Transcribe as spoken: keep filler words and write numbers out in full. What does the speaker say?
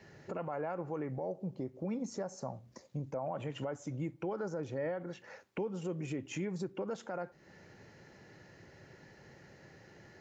trabalhar o voleibol com o quê? Com iniciação. Então, a gente vai seguir todas as regras, todos os objetivos e todas as características